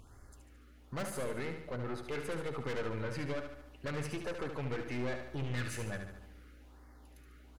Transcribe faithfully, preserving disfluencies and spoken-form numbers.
Más tarde, cuando los persas recuperaron la ciudad, la mezquita fue convertida en arsenal.